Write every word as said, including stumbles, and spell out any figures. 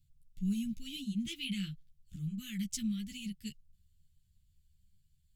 போயும் போயும் இந்த வீடா? ரொம்ப அடைச்ச மாதிரி இருக்கு.